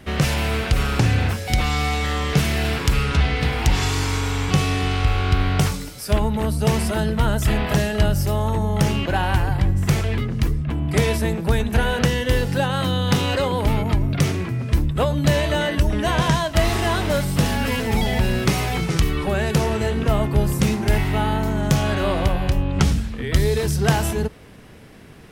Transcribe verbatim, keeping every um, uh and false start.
Somos dos almas entre las sombras que se encuentran en el claro, donde la luna derrama su luz, juego de locos sin reparo. Eres la serpiente.